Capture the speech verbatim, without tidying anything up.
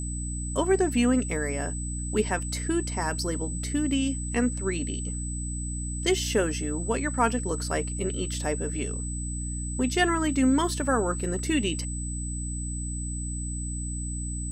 Over the viewing area, we have two tabs labeled two D and three D. This shows you what your project looks like in each type of view. We generally do most of our work in the two D tab.